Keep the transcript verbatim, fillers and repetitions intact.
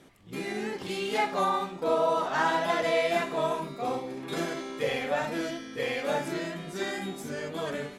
雪やこんこあられやこんこ降っては降ってはずんずん積もる